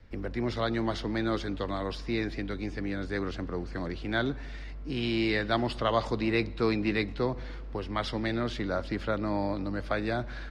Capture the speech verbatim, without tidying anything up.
Invertimos al año más o menos en torno a los cien, ciento quince millones de euros en producción original y damos trabajo directo, indirecto, pues más o menos, si la cifra no, no me falla,